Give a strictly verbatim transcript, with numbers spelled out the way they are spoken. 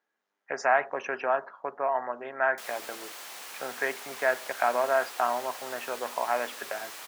پسرک با شجاعت خود را آماده مرگ کرده بود، چون فکر می‌کرد که قرار است تمام خونش را به خواهرش بدهد.